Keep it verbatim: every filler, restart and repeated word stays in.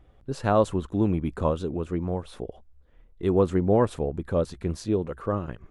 This house was gloomy because it was remorseful. It was remorseful because it concealed a crime.